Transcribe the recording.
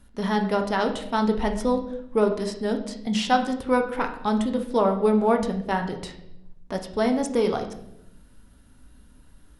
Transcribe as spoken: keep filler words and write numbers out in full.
The hand got out, found a pencil, wrote this note, and shoved it through a crack onto the floor where Morton found it. That's plain as daylight.